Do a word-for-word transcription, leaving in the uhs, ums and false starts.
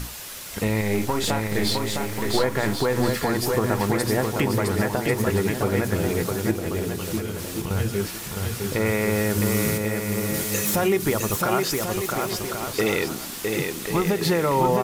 Eh, voice actors που έκανε τις φωνές της πρωταγωνίστριας, την Bayonetta, έτσι δεν λέγεται, θα λείπει από το cast. Δεν ξέρω